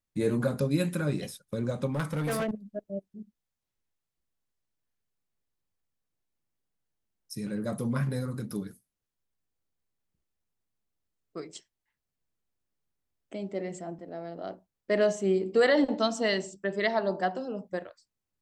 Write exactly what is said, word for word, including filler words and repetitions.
Y era un gato bien travieso. Fue el gato más Qué travieso. bonito. Sí, era el gato más negro que tuve. Pucha, qué interesante, la verdad. Pero sí, tú eres entonces, ¿prefieres a los gatos o los perros?